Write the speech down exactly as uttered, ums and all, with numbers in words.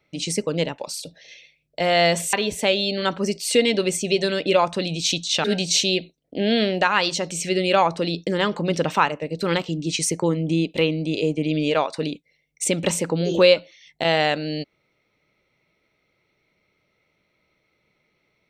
dieci secondi ed è a posto. Eh, sei in una posizione dove si vedono i rotoli di ciccia, tu dici mm, dai, cioè ti si vedono i rotoli, e non è un commento da fare perché tu non è che in dieci secondi prendi ed elimini i rotoli, sempre se comunque ehm,